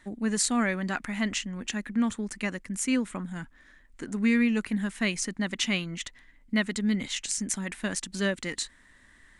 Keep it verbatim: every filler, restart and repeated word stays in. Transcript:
with a sorrow and apprehension which I could not altogether conceal from her, that the weary look in her face had never changed, never diminished since I had first observed it.